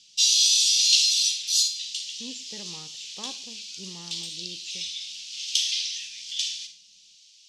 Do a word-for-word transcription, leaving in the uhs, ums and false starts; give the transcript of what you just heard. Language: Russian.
Мистер Макс, папа и мама, дети.